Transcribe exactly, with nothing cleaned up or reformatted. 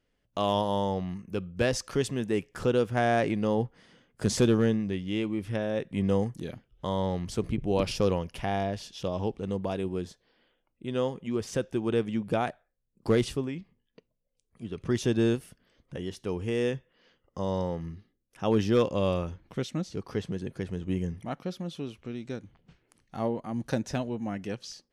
Um, the best Christmas they could have had, you know, considering the year we've had, you know. Yeah. Um, some people are short on cash, so I hope that nobody was, you know, you accepted whatever you got gracefully. You was appreciative that you're still here. Um, how was your uh Christmas? Your Christmas and Christmas weekend? My Christmas was pretty good. I, I'm content with my gifts.